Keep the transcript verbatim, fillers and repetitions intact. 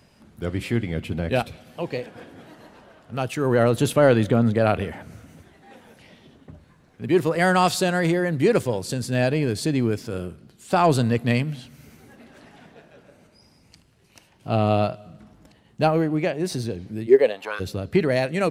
They'll be shooting at you next. Yeah, okay. I'm not sure where we are. Let's just fire these guns and get out of here. The beautiful Aronoff Center here in beautiful Cincinnati, the city with a thousand nicknames. Uh, now we, we got, this is, a, you're going to enjoy this. Uh, Peter Adams, you know,